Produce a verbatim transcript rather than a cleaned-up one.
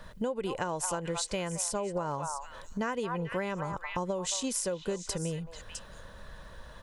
Nobody else understands so well, not even Grandma, although she's so good to me.